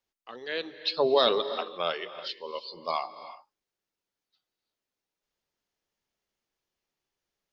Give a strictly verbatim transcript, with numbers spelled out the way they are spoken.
Angen tywel arna i os gwelwch yn dda.